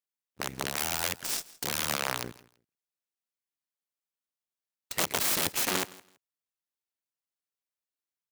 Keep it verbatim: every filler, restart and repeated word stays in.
Relax down. Take a section.